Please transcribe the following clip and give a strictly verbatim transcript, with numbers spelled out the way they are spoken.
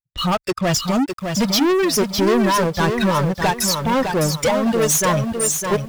Pop the question. The jewelers at jewel mile dot com have got sparkles down to a science.